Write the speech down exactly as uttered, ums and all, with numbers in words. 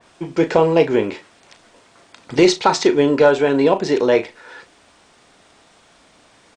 Rubicon leg ring. This plastic ring goes around the opposite leg